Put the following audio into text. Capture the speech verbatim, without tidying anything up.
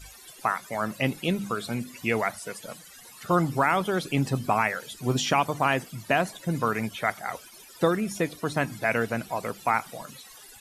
platform and in-person P O S system. Turn browsers into buyers with Shopify's best converting checkout, thirty-six percent better than other platforms.